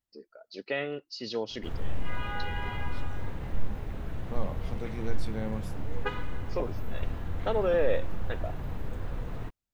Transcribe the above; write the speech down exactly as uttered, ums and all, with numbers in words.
というか、受験至上主義というか。まあ、畑が違いますね。そうですね。なので、なんか、